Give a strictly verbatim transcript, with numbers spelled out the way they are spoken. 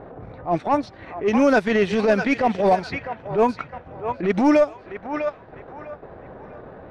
en France, et nous on a fait les Jeux Olympiques en Provence. Donc les boules, les boules